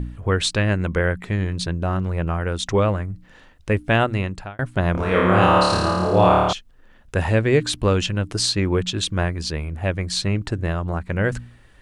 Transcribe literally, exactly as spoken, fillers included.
where stand the barracoons and Don Leonardo's dwelling, they found the entire family aroused and on the watch, the heavy explosion of the Sea Witch's magazine having seemed to them like an earthquake.